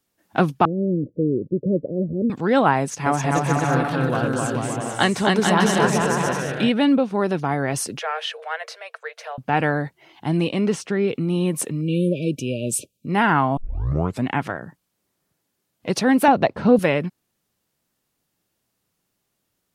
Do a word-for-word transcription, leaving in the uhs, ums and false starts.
of buying food because I hadn't realized how hesitant he was, was until disaster. Even before the virus, Josh wanted to make retail better, and the industry needs new ideas now more than ever. It turns out that COVID